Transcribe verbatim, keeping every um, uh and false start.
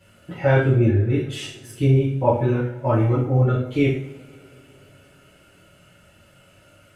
Have to be rich, skinny, popular, or even own a cape.